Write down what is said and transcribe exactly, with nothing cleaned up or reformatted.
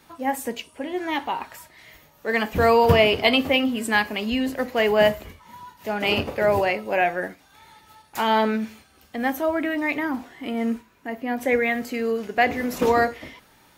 Yes, that you put it in that box. We're gonna throw away anything he's not gonna use or play with. Donate, throw away, whatever. Um, and that's all we're doing right now. And my fiance ran to the bedroom store